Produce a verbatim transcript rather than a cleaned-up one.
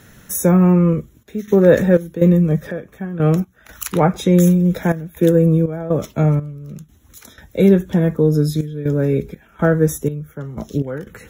some people that have been in the cut kind of watching, kind of feeling you out. Um, Eight of Pentacles is usually like harvesting from work.